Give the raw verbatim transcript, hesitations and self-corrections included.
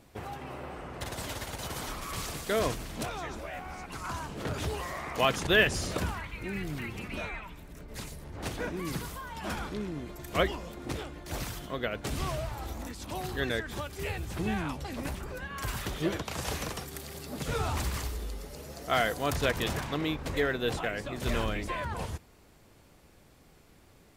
Let's go. Watch this. Ooh. Ooh. Ooh. Right. Oh god. You're next. Alright, one second. Let me get rid of this guy. He's annoying.